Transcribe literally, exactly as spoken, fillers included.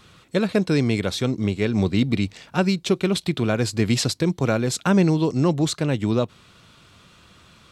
El agente de inmigración Miguel Mudibri ha dicho que los titulares de visas temporales a menudo no buscan ayuda